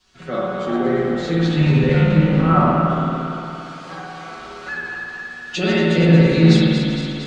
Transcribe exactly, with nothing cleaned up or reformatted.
Truck to weigh sixteen to eighteen pounds. Just to take the easy.